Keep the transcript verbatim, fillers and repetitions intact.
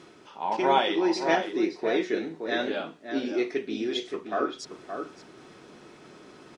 All can right. at least half the equation, and yeah. and it could be used for parts. For parts.